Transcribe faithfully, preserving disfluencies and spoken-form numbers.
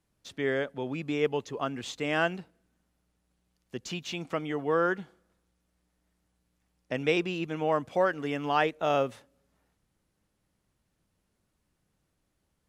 Spirit, will we be able to understand the teaching from your word? And maybe even more importantly, in light of